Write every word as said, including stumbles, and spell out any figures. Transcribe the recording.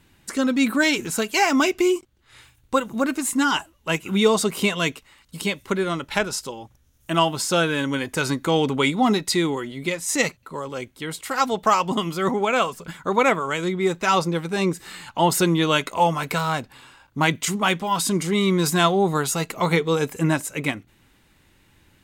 it's going to be great. It's like, yeah, it might be. But what if it's not? Like, we also can't, like, you can't put it on a pedestal and all of a sudden when it doesn't go the way you want it to, or you get sick, or like there's travel problems or what else, or whatever, right? There could be a thousand different things. All of a sudden you're like, oh my God, my my Boston dream is now over. It's like, okay, well, it's, and that's, again,